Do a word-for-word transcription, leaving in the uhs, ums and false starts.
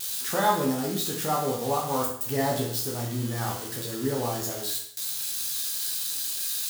traveling, and I used to travel with a lot more gadgets than I do now because I realized I was